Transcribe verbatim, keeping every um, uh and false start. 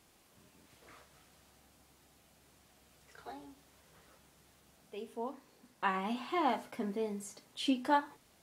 Therefore, I have convinced Chica